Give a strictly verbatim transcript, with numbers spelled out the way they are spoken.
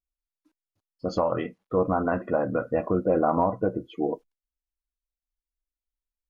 Sasori torna al nightclub e accoltella a morte Tetsuo.